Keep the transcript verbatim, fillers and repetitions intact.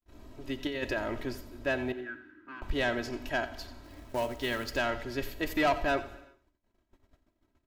the gear down, because then the R P M isn't kept while the gear is down. Because if, if the R P M